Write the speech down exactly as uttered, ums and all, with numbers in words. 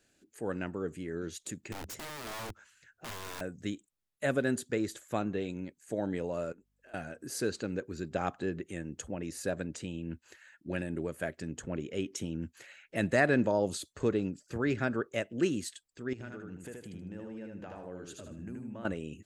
for a number of years to continue uh, the evidence-based funding formula uh, system that was adopted in twenty seventeen, went into effect in twenty eighteen. And that involves putting three hundred, at least three hundred fifty million dollars of new money